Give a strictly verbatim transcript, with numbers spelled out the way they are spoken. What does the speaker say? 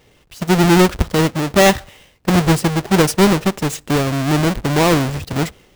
Puis c'était des moments que je partageais avec mon père. Comme il bossait beaucoup la semaine, en fait, c'était un moment pour moi où justement je